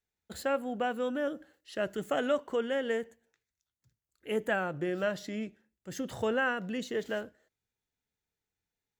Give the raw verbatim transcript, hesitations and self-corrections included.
עכשיו הוא בא ואומר שהטרפה לא כוללת את הבהמה שהיא פשוט חולה בלי שיש לה